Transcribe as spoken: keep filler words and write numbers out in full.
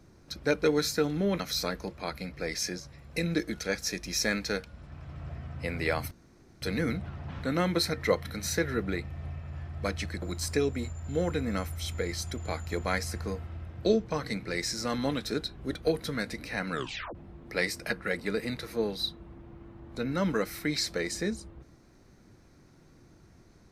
that there were still more enough cycle parking places in the Utrecht city centre. In the afternoon, the numbers had dropped considerably, but you could would still be more than enough space to park your bicycle. All parking places are monitored with automatic cameras, placed at regular intervals. The number of free spaces